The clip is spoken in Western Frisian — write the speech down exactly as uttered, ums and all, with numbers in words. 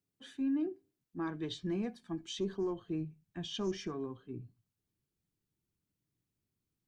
útfinding, mar wist neat fan psychology en sosjology.